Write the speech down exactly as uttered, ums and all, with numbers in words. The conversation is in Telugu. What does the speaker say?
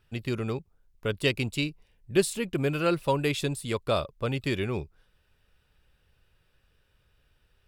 పనితీరును, ప్రత్యేకించి డిస్ట్రిక్ట్ మినరల్ ఫౌండేషన్స్ యొక్క పనితీరును